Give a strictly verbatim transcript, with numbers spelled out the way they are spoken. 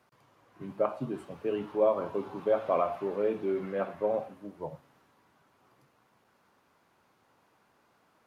Une partie de son territoire est recouvert par la forêt de Mervan-Vouvant.